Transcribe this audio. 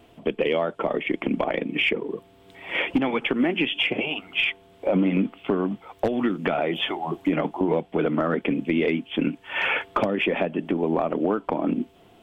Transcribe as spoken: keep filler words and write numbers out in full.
but they are cars you can buy in the showroom. You know, a tremendous change. I mean, for older guys who were, you know, grew up with American V eights and cars you had to do a lot of work on,